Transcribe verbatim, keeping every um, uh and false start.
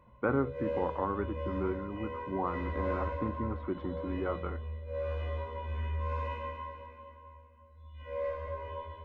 Better if people are already familiar with one and are thinking of switching to the other.